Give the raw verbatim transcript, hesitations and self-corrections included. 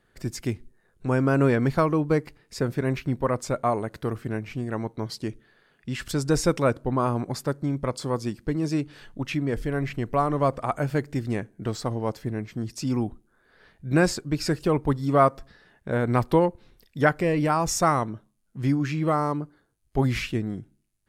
Vždycky. Moje jméno je Michal Doubek, jsem finanční poradce a lektor finanční gramotnosti. Již přes deset let pomáhám ostatním pracovat s jejich penězi, učím je finančně plánovat a efektivně dosahovat finančních cílů. Dnes bych se chtěl podívat na to, jaké já sám využívám pojištění.